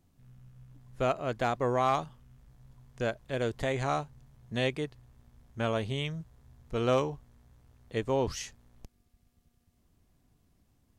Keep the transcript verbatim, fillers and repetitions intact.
Va'adabara, the Eloteha, Neged, Melahim, Velo, Evosh.